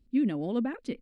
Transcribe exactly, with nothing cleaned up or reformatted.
You know all about it.